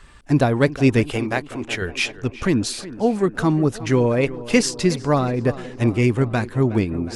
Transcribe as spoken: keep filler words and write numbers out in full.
And directly they came back from church, the prince, overcome with joy, kissed his bride and gave her back her wings.